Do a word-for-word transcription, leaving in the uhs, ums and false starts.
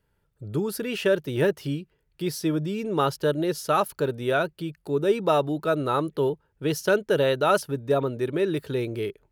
दूसरी शर्त यह थी, कि सिवदीन मास्टर ने साफ़ कर दिया, कि कोदई बाबू का नाम तो, वे संत रैदास विद्यामंदिर में लिख लेंगे